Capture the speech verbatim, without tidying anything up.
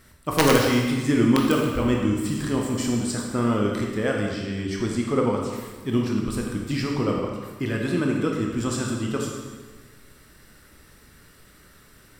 Enfin voilà, j'ai utilisé le moteur qui permet de filtrer en fonction de certains critères et j'ai choisi collaboratif. Et donc je ne possède que dix jeux collaboratifs. Et la deuxième anecdote, les plus anciens auditeurs